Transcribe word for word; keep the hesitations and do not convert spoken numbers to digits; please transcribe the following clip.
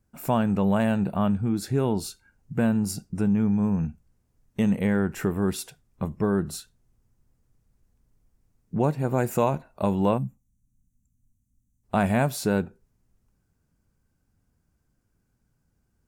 find the land on whose hills bends the new moon, in air traversed of birds. What have I thought of love? I have said,